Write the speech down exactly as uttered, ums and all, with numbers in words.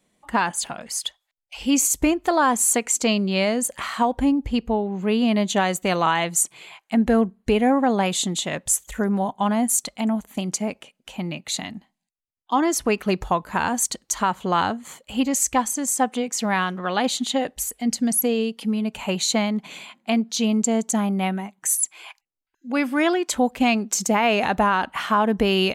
podcast host. He's spent the last sixteen years helping people re-energize their lives and build better relationships through more honest and authentic connection. On his weekly podcast, Tough Love, he discusses subjects around relationships, intimacy, communication, and gender dynamics. We're really talking today about how to be